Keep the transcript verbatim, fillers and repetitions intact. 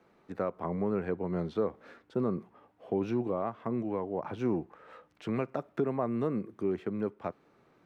다 방문을 해보면서 저는 호주가 한국하고 아주 정말 딱 들어맞는 그 협력 파